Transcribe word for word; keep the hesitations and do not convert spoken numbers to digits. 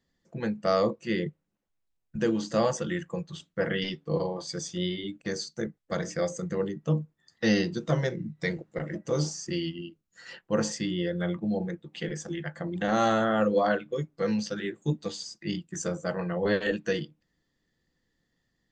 Comentado que te gustaba salir con tus perritos y así, que eso te parecía bastante bonito. Eh, yo también tengo perritos y por si en algún momento quieres salir a caminar o algo y podemos salir juntos y quizás dar una vuelta y